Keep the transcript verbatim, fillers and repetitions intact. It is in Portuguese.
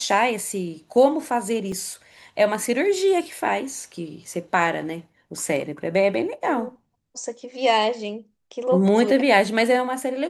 achar esse como fazer isso. É uma cirurgia que faz, que separa, né, o cérebro. É bem, é bem legal. Nossa, que viagem, que loucura. Muita viagem, mas é uma série